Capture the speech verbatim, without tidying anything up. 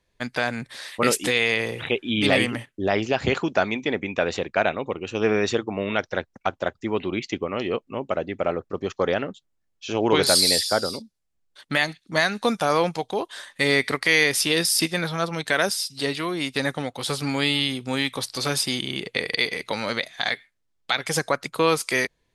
Cuentan, Bueno, y, este, Ge- y la, dime, is- dime. la isla Jeju también tiene pinta de ser cara, ¿no? Porque eso debe de ser como un atrac- atractivo turístico, ¿no? Yo, ¿no? Para allí, para los propios coreanos. Eso seguro que también es caro, ¿no? Pues me han, me han contado un poco, eh, creo que sí es, sí tiene zonas muy caras, Jeju, y tiene como cosas muy, muy costosas y eh, eh, como eh, a- parques acuáticos